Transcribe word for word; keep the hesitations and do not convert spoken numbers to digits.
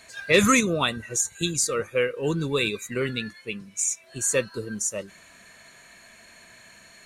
"Everyone has his or her own way of learning things," he said to himself.